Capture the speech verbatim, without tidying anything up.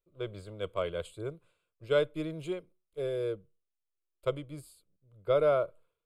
ve bizimle paylaştığın. Mücahit Birinci, e, tabii biz Gara